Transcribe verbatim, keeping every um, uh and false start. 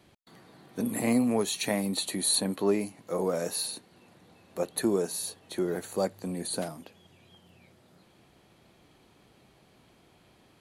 The name was changed to simply O S Batuus to reflect the new sound.